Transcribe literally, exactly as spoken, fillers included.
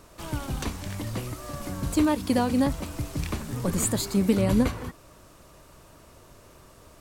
Til merkedagene og de største jubileene.